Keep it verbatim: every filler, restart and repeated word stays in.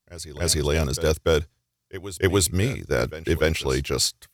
as he lay, as he lay on his deathbed, it was, it was me that eventually just